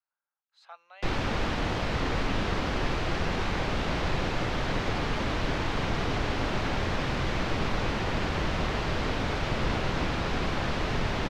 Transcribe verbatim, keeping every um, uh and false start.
साननाय